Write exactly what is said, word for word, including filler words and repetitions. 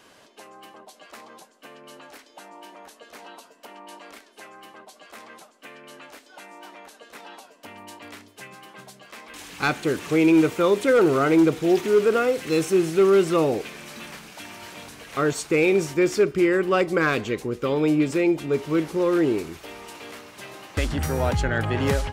After cleaning the filter and running the pool through the night, this is the result. Our stains disappeared like magic with only using liquid chlorine. Thank you for watching our video.